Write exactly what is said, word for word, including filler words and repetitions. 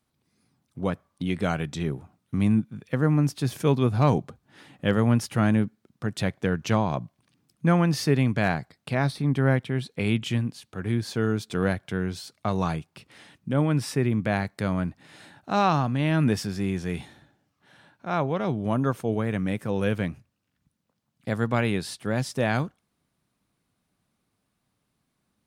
what you got to do. I mean, everyone's just filled with hope. Everyone's trying to protect their job. No one's sitting back. Casting directors, agents, producers, directors alike. No one's sitting back going, oh man, this is easy. Ah, what a wonderful way to make a living. Everybody is stressed out.